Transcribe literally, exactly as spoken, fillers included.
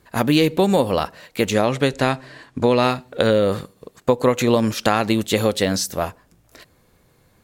aby jej pomohla, keďže Alžbeta bola v pokročilom štádiu tehotenstva.